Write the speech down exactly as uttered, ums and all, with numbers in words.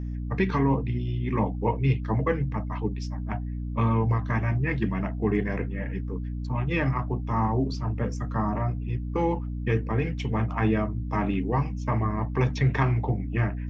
Tapi kalau di Lombok nih, kamu kan empat tahun di sana, uh, makanannya gimana kulinernya itu? Soalnya yang aku tahu sampai sekarang itu ya paling cuman ayam taliwang sama pelecing kangkungnya.